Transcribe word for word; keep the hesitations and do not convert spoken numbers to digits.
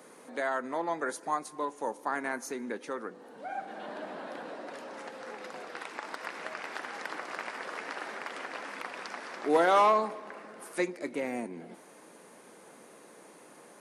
They are no longer responsible for financing the children. Well, think again.